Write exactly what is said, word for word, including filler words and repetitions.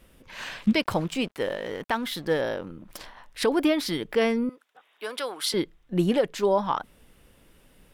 对恐惧的当时的守护天使跟勇者武士离了桌哈。